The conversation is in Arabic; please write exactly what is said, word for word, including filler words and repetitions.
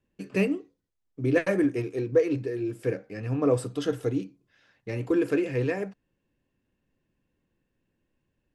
التاني بيلاعب ال- ال- الباقي الد- الفرق. يعني هم لو ستاشر فريق، يعني كل فريق هيلاعب